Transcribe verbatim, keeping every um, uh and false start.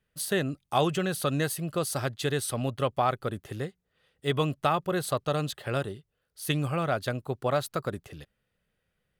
ତାନସେନ୍ ଆଉ ଜଣେ ସନ୍ନ୍ୟାସୀଙ୍କ ସାହାଯ୍ୟରେ ସମୁଦ୍ର ପାର କରିଥିଲେ ଏବଂ ତା'ପରେ ସତରଞ୍ଜ ଖେଳରେ ସିଂହଳ ରାଜାଙ୍କୁ ପରାସ୍ତ କରିଥିଲେ ।